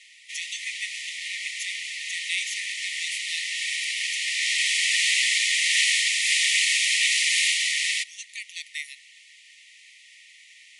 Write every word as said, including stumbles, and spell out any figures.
ਲੱਗਦੇ ਹਨ।